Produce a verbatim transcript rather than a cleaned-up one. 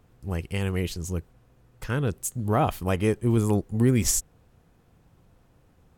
like animations look kind of rough. Like it, it was really